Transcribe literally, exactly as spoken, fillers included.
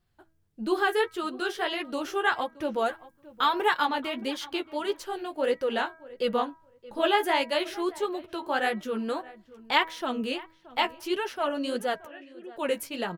দুহাজার চোদ্দো সালের দোসরা অক্টোবর আমরা আমাদের দেশকে পরিচ্ছন্ন করে তোলা এবং খোলা জায়গায় শৌচমুক্ত করার জন্য একসঙ্গে এক চিরস্মরণীয় যাত্রা শুরু করেছিলাম।